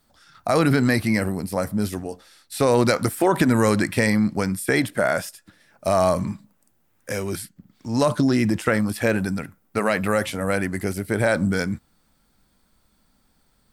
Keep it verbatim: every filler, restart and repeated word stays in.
I would have been making everyone's life miserable. So that the fork in the road that came when Sage passed, um, it was luckily the train was headed in the, the right direction already, because if it hadn't been,